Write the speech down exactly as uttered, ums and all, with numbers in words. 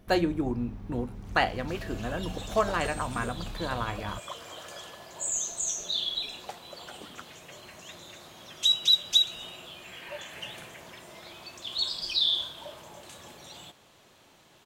แต่อยู่ๆหนูแตะยังไม่ถึงแล้วหนูก็พ่นลายนั้นออกมาแล้วมันคืออะไรอ่ะ